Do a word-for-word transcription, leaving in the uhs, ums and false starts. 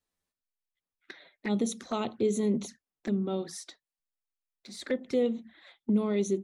Now, this plot isn't the most descriptive, nor is it